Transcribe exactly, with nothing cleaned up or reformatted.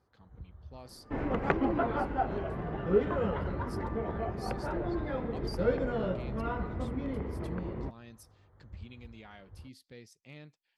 Company Plus. Clients competing in the IoT space, and